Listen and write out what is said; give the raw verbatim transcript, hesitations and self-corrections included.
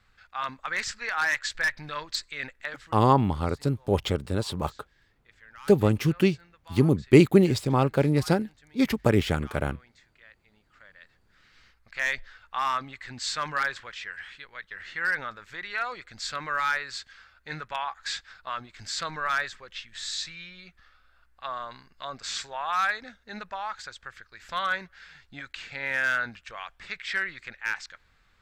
عام مہارتن پوچھر دنس وق تہٕ وۄنۍ چھو تُہۍ یِم بیٚیہ کُنہِ استعمال کرٕنۍ یژھان؟ یہ چھ پریشان کران۔ Okay, um, you can summarize what you're what you're hearing on the video. You can summarize in the box. Um, you can summarize what you see um, on the slide in the box. That's perfectly fine. You can draw a picture. You can ask a